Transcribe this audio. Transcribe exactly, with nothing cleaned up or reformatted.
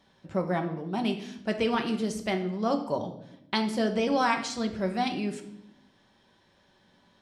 programmable money, but they want you to spend local. And so they will actually prevent you from